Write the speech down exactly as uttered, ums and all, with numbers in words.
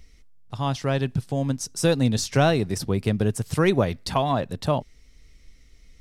The highest rated performance, certainly in Australia this weekend, but it's a three-way tie at the top.